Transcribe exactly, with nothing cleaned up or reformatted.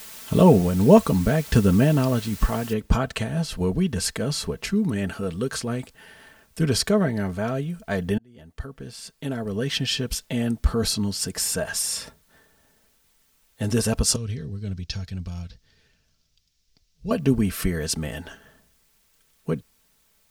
Hello and welcome back to the Manology Project podcast, where we discuss what true manhood looks like through discovering our value, identity, and purpose in our relationships and personal success. In this episode here, we're going to be talking about what do we fear as men? What